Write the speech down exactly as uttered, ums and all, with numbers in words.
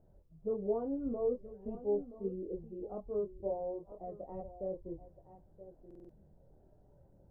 The one most people see is the Upper Falls as access is